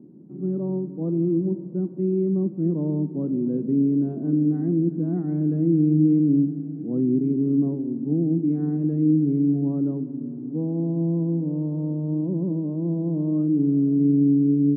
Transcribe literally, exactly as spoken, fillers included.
صراط المستقيم صراط الذين أنعمت عليهم غير المغضوب عليهم ولا الضالين.